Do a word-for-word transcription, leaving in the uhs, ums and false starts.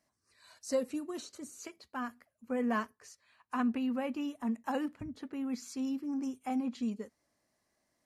So if you wish to sit back, relax, and be ready and open to be receiving the energy that